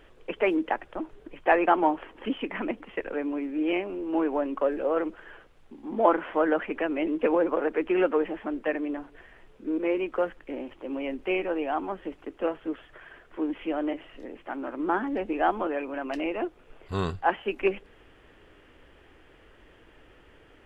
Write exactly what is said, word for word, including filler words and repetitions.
está intacto, está, digamos, físicamente se lo ve muy bien, muy buen color, morfológicamente, vuelvo a repetirlo porque esos son términos médicos, este, muy entero, digamos, este, todas sus funciones están normales, digamos, de alguna manera, mm. así que